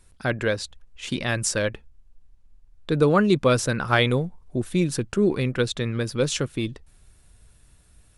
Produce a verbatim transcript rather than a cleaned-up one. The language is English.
addressed, she answered. To the only person I know who feels a true interest in Miss Westerfield.